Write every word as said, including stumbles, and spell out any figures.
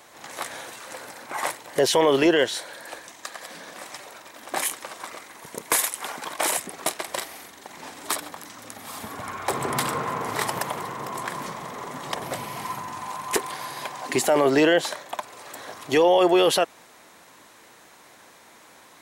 Estos son los leaders. Aquí están los leaders. Yo hoy voy a usar